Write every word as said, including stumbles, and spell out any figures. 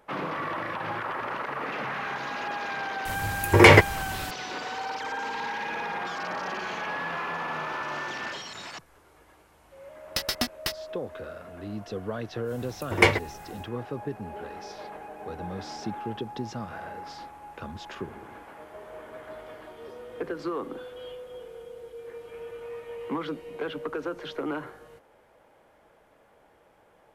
Stalker leads a writer and a scientist into a forbidden place where the most secret of desires comes true. Это зона. Может даже показаться, что она